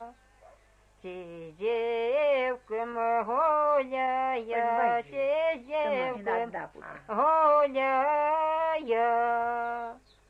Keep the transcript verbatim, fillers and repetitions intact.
姐姐给么好呀呀，姐姐给么好呀呀。